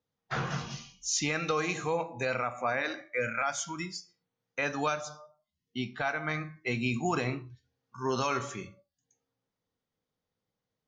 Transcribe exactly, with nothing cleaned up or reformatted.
Siendo hijo de Rafael Errázuriz Edwards y Carmen Eguiguren Rudolphy.